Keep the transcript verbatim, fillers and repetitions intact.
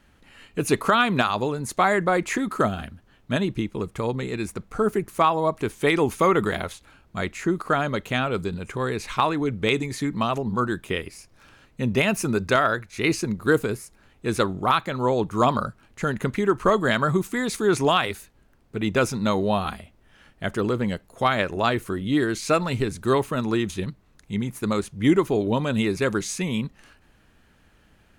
It's a crime novel inspired by true crime. Many people have told me it is the perfect follow-up to Fatal Photographs, my true crime account of the notorious Hollywood bathing suit model murder case. In Dance in the Dark, Jason Griffiths is a rock and roll drummer turned computer programmer who fears for his life, but he doesn't know why. After living a quiet life for years, suddenly his girlfriend leaves him. He meets the most beautiful woman he has ever seen.